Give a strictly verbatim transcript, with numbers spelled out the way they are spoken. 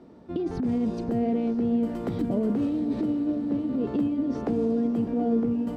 І смерть переміг, один ти великий і достойний хвали.